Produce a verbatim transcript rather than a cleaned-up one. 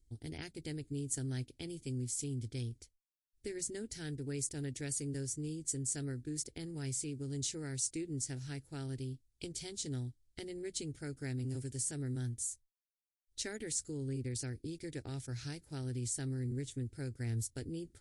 and academic needs unlike anything we've seen to date. There is no time to waste on addressing those needs, and Summer Boost N Y C will ensure our students have high-quality, intentional, and enriching programming over the summer months. Charter school leaders are eager to offer high-quality summer enrichment programs but need